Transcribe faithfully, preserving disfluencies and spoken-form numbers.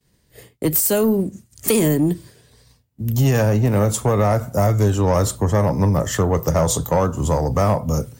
It's so thin. Yeah, you know, it's what I, I visualized. Of course, I don't, I'm not sure what the House of Cards was all about, but